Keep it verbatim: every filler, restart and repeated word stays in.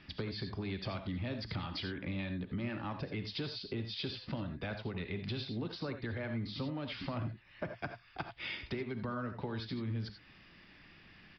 It's basically a Talking Heads concert, and man, I'll t it's just it's just fun. That's what it. It just looks like they're having so much fun. David Byrne, of course, doing his